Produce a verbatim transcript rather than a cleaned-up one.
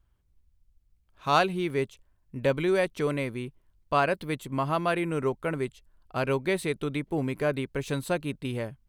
ਹਾਲ ਹੀ ਵਿੱਚ, W H O ਨੇ ਵੀ ਭਾਰਤ ਵਿੱਚ ਮਹਾਮਾਰੀ ਨੂੰ ਰੋਕਣ ਵਿੱਚ ਆਰੋਗਯ ਸੇਤੂ ਦੀ ਭੂਮਿਕਾ ਦੀ ਪ੍ਰਸ਼ੰਸਾ ਕੀਤੀ ਹੈ।